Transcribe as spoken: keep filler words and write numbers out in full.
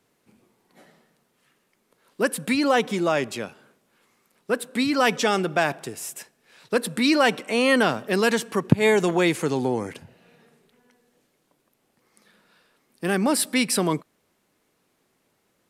Let's be like Elijah. Let's be like John the Baptist. Let's be like Anna, and let us prepare the way for the Lord. And I must speak some